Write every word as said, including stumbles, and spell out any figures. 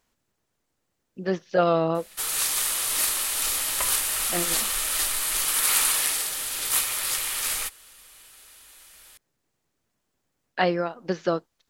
بالظبط. ايوه. ايوه بالظبط.